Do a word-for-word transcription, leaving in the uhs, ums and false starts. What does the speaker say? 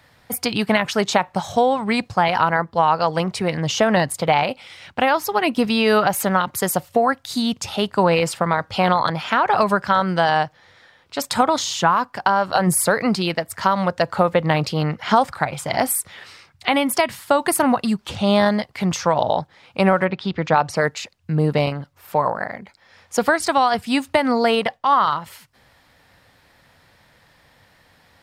You can actually check the whole replay on our blog. I'll link to it in the show notes today. But I also want to give you a synopsis of four key takeaways from our panel on how to overcome the just total shock of uncertainty that's come with the covid nineteen health crisis, and instead focus on what you can control in order to keep your job search moving forward. So first of all, if you've been laid off,